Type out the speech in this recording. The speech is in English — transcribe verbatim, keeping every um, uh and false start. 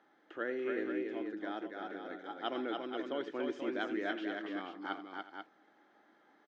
pray, pray and, and talk to God about it. Like, I, I don't know. I don't know. It's always funny to see that reaction come out.